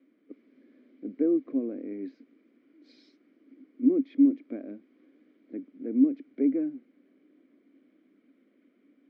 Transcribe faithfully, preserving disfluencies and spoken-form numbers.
The build quality is much, much better. They're, they're much bigger.